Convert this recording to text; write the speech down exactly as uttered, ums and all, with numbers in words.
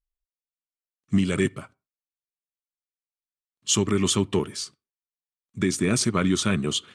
Milarepa. Sobre los autores. Desde hace varios años,